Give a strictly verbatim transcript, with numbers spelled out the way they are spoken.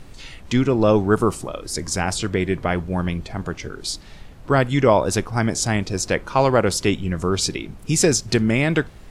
due to low river flows exacerbated by warming temperatures. Brad Udall is a climate scientist at Colorado State University. He says demand